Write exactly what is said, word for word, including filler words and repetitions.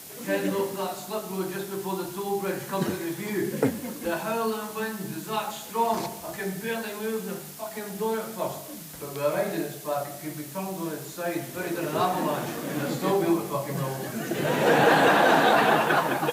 Heading off that slip road just before the toll bridge comes into view. The howling wind is that strong, I can barely move the fucking door at first. But with a ride in its back, it can be turned on its side, buried in an avalanche, and it'll still be able to fucking roll.